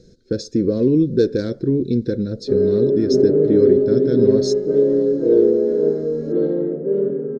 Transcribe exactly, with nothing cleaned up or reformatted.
Festivalul de Teatru Internațional este prioritatea noastră.